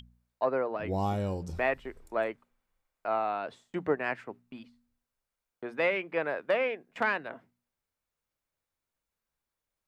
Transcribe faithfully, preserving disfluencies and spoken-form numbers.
other like wild magic, like uh, supernatural beasts, because they ain't gonna, they ain't trying to